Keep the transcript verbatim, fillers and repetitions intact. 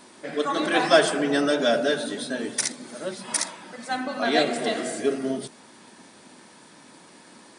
Вот напряглась у меня нога, да, здесь, смотрите. Раз. А я вернулся.